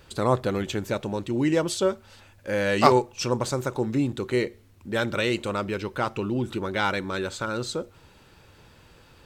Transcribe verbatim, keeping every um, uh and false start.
Stanotte hanno licenziato Monty Williams, eh, io ah. sono abbastanza convinto che DeAndre Ayton abbia giocato l'ultima gara in maglia Suns.